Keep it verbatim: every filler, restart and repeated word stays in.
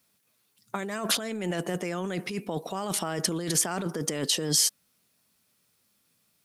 are now claiming that they're the only people qualified to lead us out of the ditches.